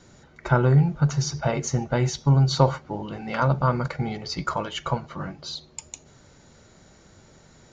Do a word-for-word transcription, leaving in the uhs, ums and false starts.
Calhoun participates in baseball and softball in the Alabama Community College Conference.